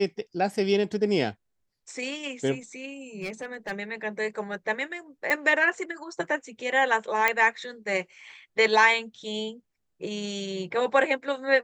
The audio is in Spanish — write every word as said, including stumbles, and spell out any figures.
te, la hace bien entretenida. Sí, Pero, sí, sí, esa me, también me encantó y como también me, en verdad sí me gusta tan siquiera las live action de, de Lion King y como por ejemplo me,